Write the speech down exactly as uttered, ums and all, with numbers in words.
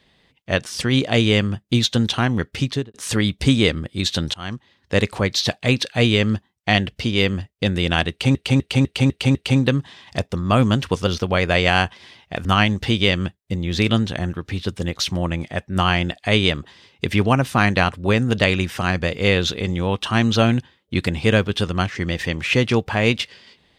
at three a.m. Eastern Time, repeated at three p.m. Eastern Time. That equates to eight a.m. and p m in the United King, King, King, King, King, Kingdom at the moment, with this the way they are, at nine p.m. in New Zealand, and repeated the next morning at nine a.m. If you want to find out when the Daily Fibre airs in your time zone, you can head over to the Mushroom F M schedule page.